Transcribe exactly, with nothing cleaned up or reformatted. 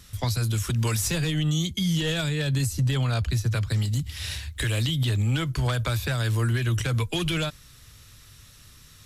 française de football s'est réunie hier et a décidé, on l'a appris cet après-midi, que la Ligue ne pourrait pas faire évoluer le club au-delà